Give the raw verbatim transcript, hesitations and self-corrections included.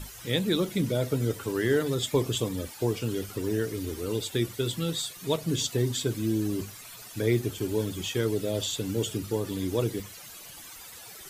Andy, looking back on your career, let's focus on the portion of your career in the real estate business. What mistakes have you made that you're willing to share with us? And most importantly, what have you